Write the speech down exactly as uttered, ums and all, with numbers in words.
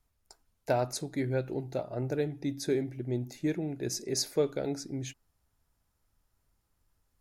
Dazu gehört unter anderem die zur Implementierung des S-Vorgangs im